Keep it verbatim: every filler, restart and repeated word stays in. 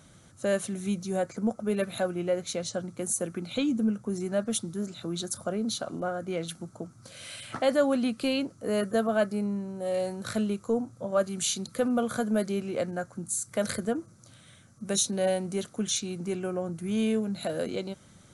ففي الفيديوهات المقبله بحول الله داكشي علاش راني كنسربي نحيد من الكوزينه باش ندوز لحويجات اخرين ان شاء الله غادي يعجبكم. هذا هو اللي كاين. دابا غادي نخليكم وغادي نمشي نكمل الخدمه ديالي لان كنت كنخدم باش ندير كلشي، ندير لو لوندوي ونح... يعني